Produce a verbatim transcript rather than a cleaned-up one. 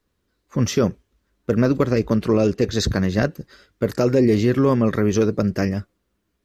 Funció: permet guardar i controlar el text escanejat per tal de llegir-lo amb el revisor de pantalla.